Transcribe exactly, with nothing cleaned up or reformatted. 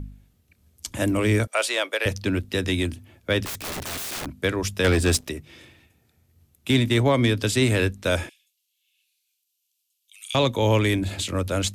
hän oli asiaan perehtynyt tietenkin perusteellisesti. Kiinnitin huomiota siihen, että alkoholin, sanotaan